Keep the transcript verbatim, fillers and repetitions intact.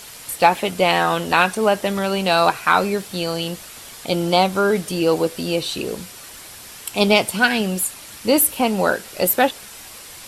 stuff it down, not to let them really know how you're feeling, and never deal with the issue. And at times, this can work, especially